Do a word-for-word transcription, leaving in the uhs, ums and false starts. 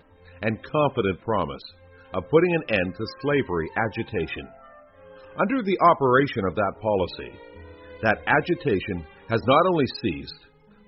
and confident promise of putting an end to slavery agitation. Under the operation of that policy, that agitation has not only ceased,